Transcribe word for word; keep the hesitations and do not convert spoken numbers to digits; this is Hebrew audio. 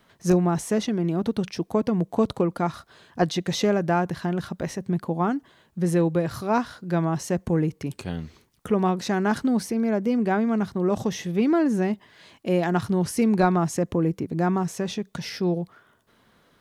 זהו מעשה שמניעות אותו תשוקות עמוקות כל כך, עד שקשה לדעת היכן לחפש את מקורן, וזהו בהכרח גם מעשה פוליטי. כן. כלומר, כשאנחנו עושים ילדים, גם אם אנחנו לא חושבים על זה, אנחנו עושים גם מעשה פוליטי, וגם מעשה שקשור